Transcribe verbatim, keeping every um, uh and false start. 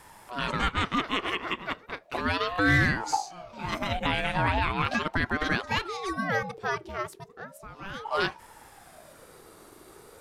podcast with us, right?